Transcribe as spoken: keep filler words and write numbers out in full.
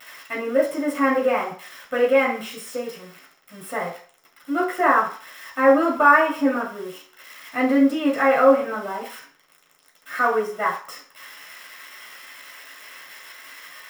And he lifted his hand again, but again she stayed him, and said, Look thou, I will buy him of thee, and indeed I owe him a life. How is that?